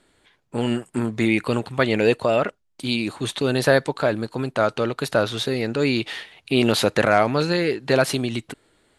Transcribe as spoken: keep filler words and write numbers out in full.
Un, un- viví con un compañero de Ecuador y justo en esa época él me comentaba todo lo que estaba sucediendo y, y nos aterrábamos de, de la similitud.